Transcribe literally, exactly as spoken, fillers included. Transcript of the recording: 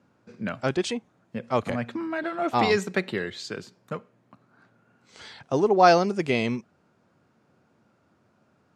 no. Oh, did she? Yep. Okay. I'm like, hmm, I don't know if oh. B is the pick here. She says, nope. A little while into the game,